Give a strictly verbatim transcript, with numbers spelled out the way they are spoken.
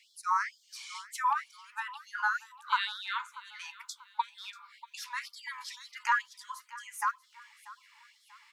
Join, join when you like an earphone legt. Ich möchte nämlich heute gar nicht so viel dir sagen.